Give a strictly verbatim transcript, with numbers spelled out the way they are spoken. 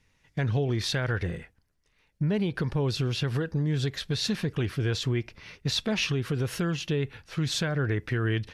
and Holy Saturday. Many composers have written music specifically for this week, especially for the Thursday through Saturday period